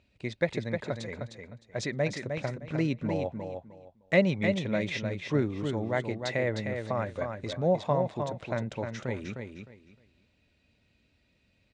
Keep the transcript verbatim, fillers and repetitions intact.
is better than cutting, as it makes the plant bleed more. Any mutilation, bruise, or ragged tearing of fibre is more harmful to plant or tree